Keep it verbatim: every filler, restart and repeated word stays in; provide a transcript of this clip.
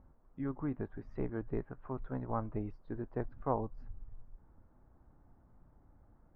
You agree that we save your data for twenty-one days to detect frauds.